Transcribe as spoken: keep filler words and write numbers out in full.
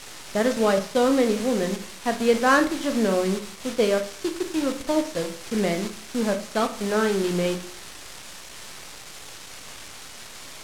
That is why so many women have the advantage of knowing that they are secretly repulsive to men who have self-denyingly made